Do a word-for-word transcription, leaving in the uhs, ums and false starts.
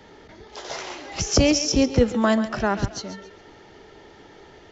все сиды в майнкрафте